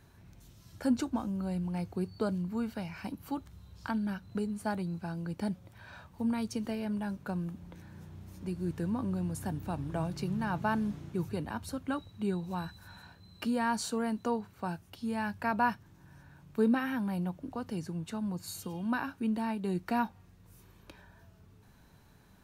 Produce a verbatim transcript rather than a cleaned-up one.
Thân chúc mọi người một ngày cuối tuần vui vẻ, hạnh phúc, ăn nạc bên gia đình và người thân. Hôm nay trên tay em đang cầm để gửi tới mọi người một sản phẩm, đó chính là van điều khiển áp suất lốc điều hòa Kia Sorento và Kia K ba. Với mã hàng này nó cũng có thể dùng cho một số mã Hyundai đời cao.